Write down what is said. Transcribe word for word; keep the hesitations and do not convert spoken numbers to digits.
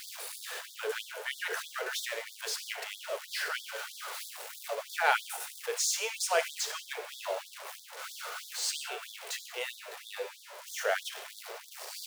understanding of this idea of a trend, of a path that seems like it's going well, suddenly to end in tragedy.